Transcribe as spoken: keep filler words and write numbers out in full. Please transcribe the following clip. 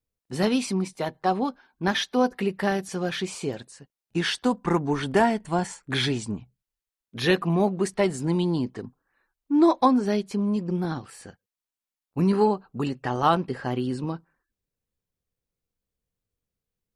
в зависимости от того, на что откликается ваше сердце и что пробуждает вас к жизни. Джек мог бы стать знаменитым, но он за этим не гнался. У него были талант и харизма.